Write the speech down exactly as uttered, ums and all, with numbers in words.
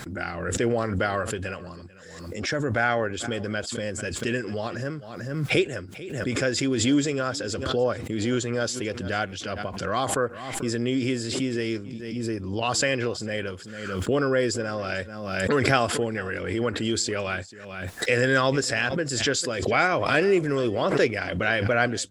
Bauer if they wanted Bauer, if they didn't want him. And Trevor Bauer just made the Mets fans that didn't want him hate him, hate him because he was using us as a ploy. He was using us to get the Dodgers to up up their offer. He's a new, he's he's a he's a Los Angeles native, born and raised in L A or in California really. He went to U C L A, and then all this happens. It's just like, wow, I didn't even really want the guy, but I but I'm just